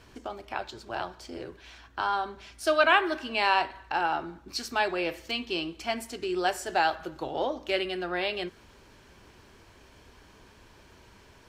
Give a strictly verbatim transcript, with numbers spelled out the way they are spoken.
sleep on the couch as well too. Um, so what I'm looking at, um, just my way of thinking, tends to be less about the goal, getting in the ring and